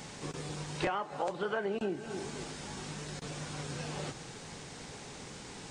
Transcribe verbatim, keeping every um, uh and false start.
क्या आप खौफजदा नहीं?